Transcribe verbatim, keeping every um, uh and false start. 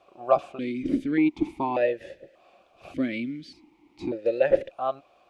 roughly three to five frames to the left and